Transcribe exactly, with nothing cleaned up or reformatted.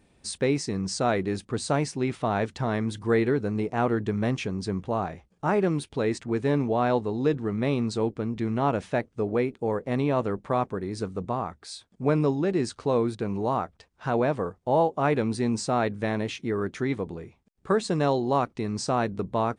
Space inside is precisely five times greater than the outer dimensions imply. Items placed within while the lid remains open do not affect the weight or any other properties of the box. When the lid is closed and locked, however, all items inside vanish irretrievably. Personnel locked inside the box